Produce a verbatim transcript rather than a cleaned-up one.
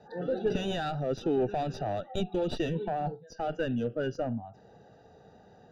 天涯何处芳草，一朵鲜花插在牛粪上吗？